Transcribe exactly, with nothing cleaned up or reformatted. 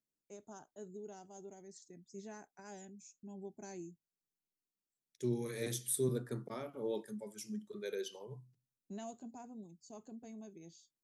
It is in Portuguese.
epá, adorava, adorava esses tempos. E já há anos não vou para aí. Tu és pessoa de acampar ou acampavas muito quando eras nova? Não acampava muito, só acampei uma vez.